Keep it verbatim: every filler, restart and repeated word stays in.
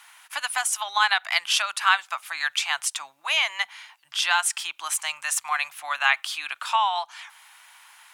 For the festival lineup and show times, but for your chance to win, just keep listening this morning for that cue to call.